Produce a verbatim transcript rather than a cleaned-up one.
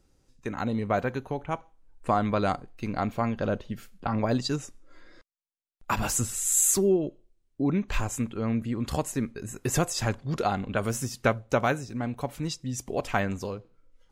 den Anime weitergeguckt habe. Vor allem, weil er gegen Anfang relativ langweilig ist. Aber es ist so unpassend irgendwie und trotzdem, es, es hört sich halt gut an und da weiß ich, da, da weiß ich in meinem Kopf nicht, wie ich es beurteilen soll.